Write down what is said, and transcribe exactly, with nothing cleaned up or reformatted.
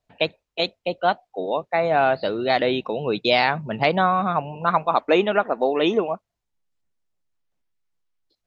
cái cái cái kết của cái ờ, sự ra đi của người cha, mình thấy nó không nó không có hợp lý, nó rất là vô lý luôn á.